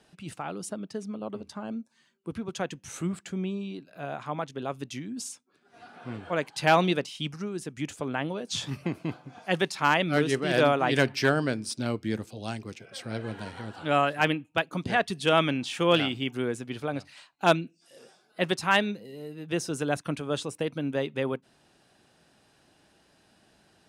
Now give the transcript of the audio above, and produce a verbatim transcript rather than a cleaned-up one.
philo-Semitism a lot of the time, where people try to prove to me uh, how much they love the Jews. Hmm. Or like tell me that Hebrew is a beautiful language. At the time, no, mostly you, and, like, you know, Germans know beautiful languages, right? When they hear them. Well, I mean, but compared yeah. to German, surely yeah. Hebrew is a beautiful language. Yeah. Um, at the time, uh, this was a less controversial statement. They they would